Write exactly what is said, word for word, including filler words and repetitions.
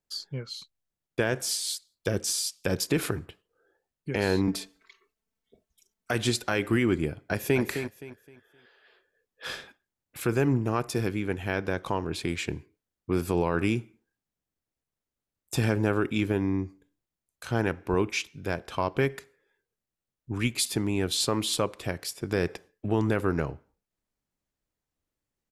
Yes. That's that's that's different. Yes. And I just I agree with you. I think, I think, think, think for them not to have even had that conversation with Vilardi, to have never even kind of broached that topic, reeks to me of some subtext that we'll never know.